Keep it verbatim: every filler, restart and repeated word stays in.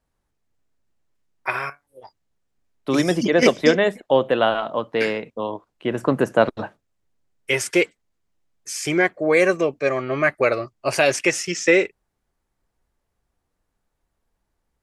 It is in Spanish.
Ah. Tú dime si quieres opciones o te la o te o quieres contestarla. Es que sí me acuerdo, pero no me acuerdo. O sea, es que sí sé.